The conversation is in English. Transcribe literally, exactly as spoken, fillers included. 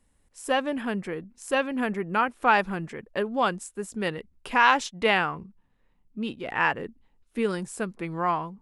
Seven hundred, seven hundred, not five hundred, at once this minute, cash down, Mitya added, feeling something wrong.